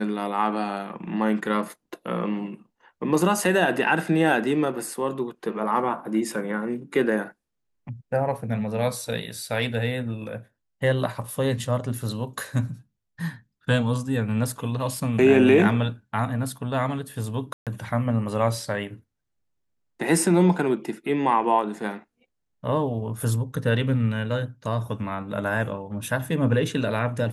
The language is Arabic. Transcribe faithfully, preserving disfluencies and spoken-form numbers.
اللي ألعبها ماينكرافت. أم، المزرعة السعيدة دي عارف إن هي قديمة، بس برضه كنت بلعبها حديثا يعني كده يعني. تعرف إن المزرعة السعي- السعيدة هي ال... هي اللي حرفيا شهرت الفيسبوك. فاهم قصدي؟ يعني الناس كلها أصلا هي يعني اللي عمل ع- الناس كلها عملت فيسبوك عشان تحمل المزرعة السعيدة. تحس إن هم كانوا متفقين مع بعض فعلا. اه، وفيسبوك تقريبا لا يتعاقد مع الألعاب، أو مش عارف ايه، ما بلاقيش الألعاب دي على